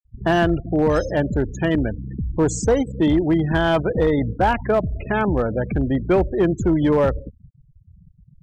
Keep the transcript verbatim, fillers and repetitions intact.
and for entertainment. For safety, we have a backup camera that can be built into your